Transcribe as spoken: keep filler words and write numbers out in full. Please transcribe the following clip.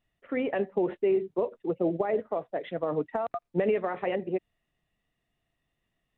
pre and post days booked with a wide cross-section of our hotel. Many of our high-end vehicles